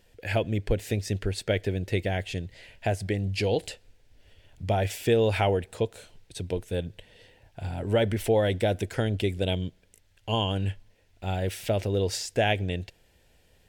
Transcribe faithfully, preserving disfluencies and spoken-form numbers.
helped me put things in perspective and take action has been Jolt by Phil Howard Cook. It's a book that uh, right before I got the current gig that I'm on, I felt a little stagnant.